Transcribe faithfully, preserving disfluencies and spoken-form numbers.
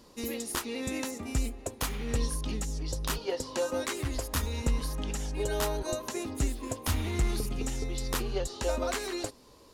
Risky, risky, risky, risky, yes, your body risky, risky. You know I go fifty fifty, risky, risky, yes, your body risky.